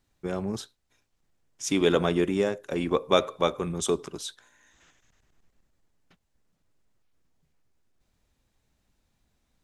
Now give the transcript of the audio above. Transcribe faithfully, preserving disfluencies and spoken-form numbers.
Veamos. Sí, ve la mayoría, ahí va, va, va con nosotros.